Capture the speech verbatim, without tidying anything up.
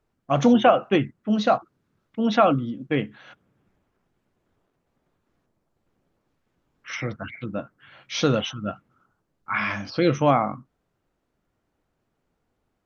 啊，忠孝对忠孝，忠孝礼对，是的，是的，是的，是的，哎，所以说啊。